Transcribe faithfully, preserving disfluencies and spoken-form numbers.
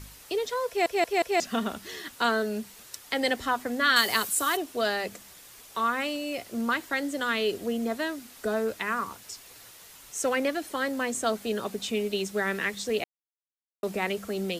in a childcare care, care, care. Um, and then apart from that, outside of work, I, my friends and I, we never go out. So I never find myself in opportunities where I'm actually organically meet